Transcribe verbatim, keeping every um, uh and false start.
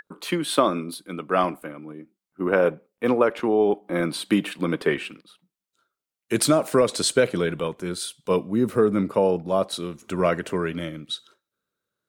two sons in the Brown family who had intellectual and speech limitations. It's not for us to speculate about this, but we've heard them called lots of derogatory names.